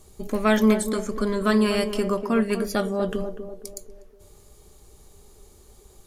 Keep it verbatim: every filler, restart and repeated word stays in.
upoważniać do wykonywania jakiegokolwiek zawodu.